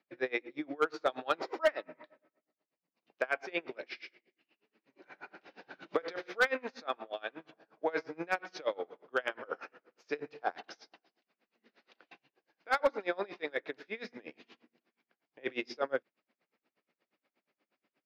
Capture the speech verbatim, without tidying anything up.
that you were someone's friend. That's English. But to friend someone was nutso grammar, syntax. That wasn't the only thing that confused me. Maybe some of